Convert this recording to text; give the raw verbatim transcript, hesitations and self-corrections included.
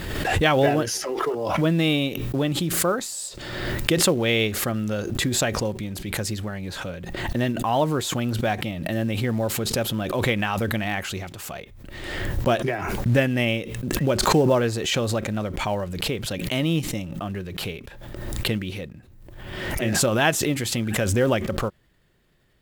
Yeah, well, that when, is so cool. When they when he first gets away from the two Cyclopeans because he's wearing his hood, and then Oliver swings back in, and then they hear more footsteps. I'm like, okay, now they're gonna actually have to fight. But yeah. then they, what's cool about it is it shows like another power of the cape. It's like anything under the cape can be hidden, and yeah. so that's interesting because they're like the perfect.